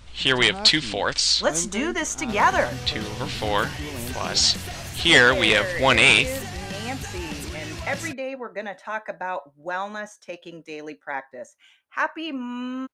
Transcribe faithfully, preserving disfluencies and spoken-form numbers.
Here we have two fourths. Let's do this together. Two over four plus. Here we have one eighth. Nancy, and every day we're going to talk about wellness taking daily practice. Happy